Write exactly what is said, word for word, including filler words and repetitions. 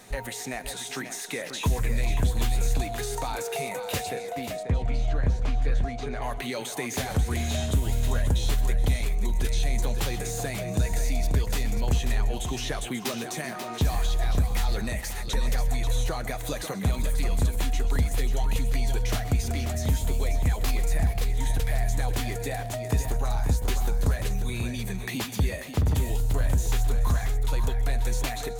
Every snap's a street sketch. Coordinators losing sleep cause spies can't catch that beat. They'll be stressed, defense reaching the R P O stays out of reach. Dual threat, shift the game, move the chains, don't play the same. Legacies built in motion now, old school shouts, we run the town. Josh Allen, Aller next, Jalen got wheels, Stride got flex from young fields to future breeds. They want Q Bs with track meet speeds. Used to wait, now we attack. Used to pass, now we adapt. This the rise, this the threat, and we ain't even peaked yet. Dual threat, system cracked, playbook bent and snatched it